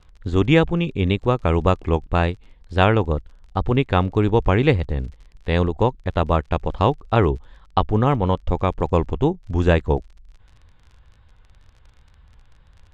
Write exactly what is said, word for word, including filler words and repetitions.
যদি আপুনি এনেকুৱা কাৰোবাক লগ পায় যাৰ লগত আপুনি কাম কৰিব পাৰিলেহেতেন, তেওঁলোকক এটা বাৰ্তা পঠাওক আৰু আপোনাৰ মনত থকা প্ৰকল্পটো বুজাই কওক।